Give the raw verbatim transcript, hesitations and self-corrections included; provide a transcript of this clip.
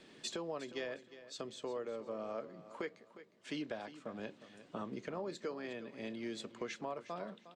Still want to get some sort of uh, quick feedback from it, um, you can always go in and use a push modifier.